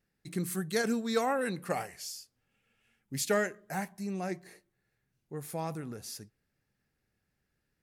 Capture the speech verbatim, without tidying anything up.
We can forget who we are in Christ. We start acting like we're fatherless.